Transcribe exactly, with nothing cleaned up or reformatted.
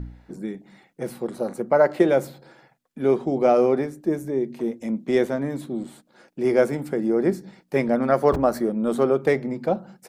es de esforzarse para que las, los jugadores desde que empiezan en sus ligas inferiores tengan una formación no solo técnica,